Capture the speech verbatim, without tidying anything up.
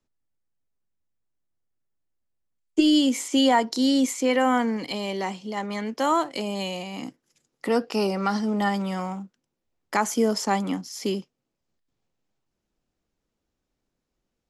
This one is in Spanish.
Sí, sí, aquí hicieron eh, el aislamiento, eh, creo que más de un año, casi dos años, sí.